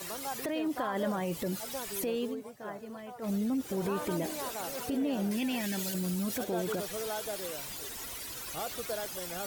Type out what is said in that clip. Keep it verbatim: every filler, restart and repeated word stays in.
ഇത്രയും കാലമായിട്ടും സേവിങ്സ് കാര്യമായിട്ടൊന്നും കൂടിയിട്ടില്ല. പിന്നെ എങ്ങനെയാണ് നമ്മൾ മുന്നോട്ട് പോവുക?